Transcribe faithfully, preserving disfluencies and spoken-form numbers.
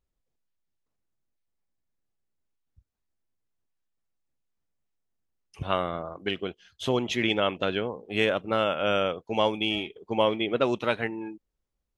हाँ बिल्कुल। सोनचिड़ी नाम था जो, ये अपना अ, कुमाऊनी, कुमाऊनी मतलब उत्तराखंड